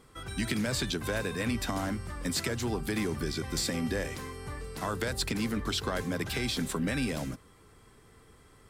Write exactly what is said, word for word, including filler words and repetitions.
You can message a vet at any time and schedule a video visit the same day. Our vets can even prescribe medication for many ailments.